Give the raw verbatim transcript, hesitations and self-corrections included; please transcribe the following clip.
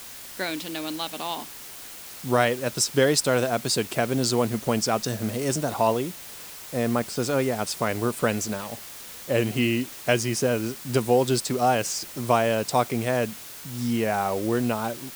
grown to know and love at all. Right. At the very start of the episode, Kevin is the one who points out to him, hey, isn't that Holly? And Michael says, oh, yeah, it's fine. We're friends now. And he, as he says, divulges to us via talking head, yeah, we're not